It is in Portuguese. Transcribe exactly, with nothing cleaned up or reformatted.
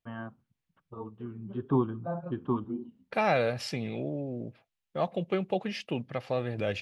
né? Ou de, de tudo, de tudo. Cara, assim, o... eu acompanho um pouco de tudo, pra falar a verdade.